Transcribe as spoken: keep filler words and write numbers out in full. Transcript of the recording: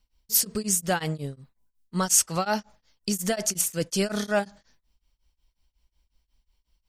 По изданию. Москва. Издательство «Терра».